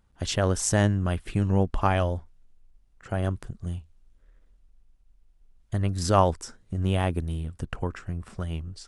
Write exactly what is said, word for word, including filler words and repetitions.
I shall ascend my funeral pile triumphantly and exult in the agony of the torturing flames.